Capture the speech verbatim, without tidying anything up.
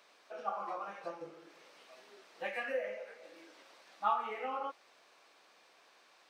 ಅದು ನಮ್ಮ ಗಮನಕ್ಕೆ ಬಂತು. ಯಾಕಂದ್ರೆ ನಾವು ಏನೋ